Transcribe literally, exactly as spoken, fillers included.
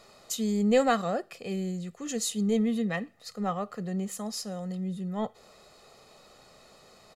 Je suis née au Maroc et du coup je suis née musulmane, parce qu'au Maroc de naissance on est musulman.